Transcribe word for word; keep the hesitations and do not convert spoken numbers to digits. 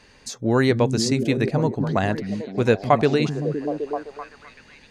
worry about the safety of the chemical plant with a population